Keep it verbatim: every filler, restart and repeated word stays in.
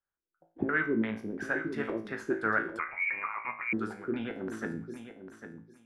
Mary remains an executive artistic director under Quinny and Sims.